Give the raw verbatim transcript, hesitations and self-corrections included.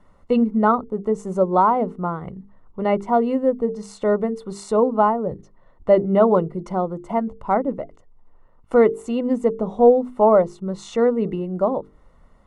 Think not that this is a lie of mine, when I tell you that the disturbance was so violent that no one could tell the tenth part of it, for it seemed as if the whole forest must surely be engulfed.